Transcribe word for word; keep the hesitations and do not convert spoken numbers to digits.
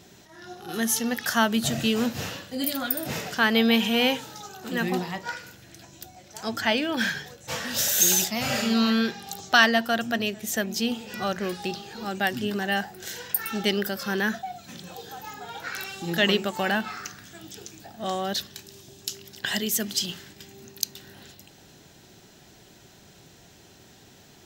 वैसे मैं खा भी चुकी हूँ। खाने में है और खाई हूँ पालक और पनीर की सब्जी और रोटी, और बाकी हमारा दिन का खाना कड़ी पकौड़ा और हरी सब्जी।